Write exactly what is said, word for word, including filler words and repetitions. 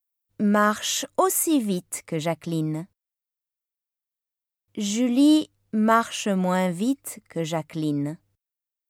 marche aussi vite que Jacqueline. Julie marche moins vite que Jacqueline.